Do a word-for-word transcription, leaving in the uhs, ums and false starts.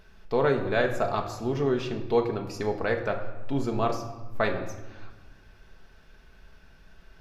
которая является обслуживающим токеном всего проекта To The Mars Finance.